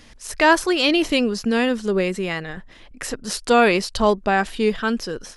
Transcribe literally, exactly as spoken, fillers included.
Scarcely anything was known of Louisiana, except the stories told by a few hunters.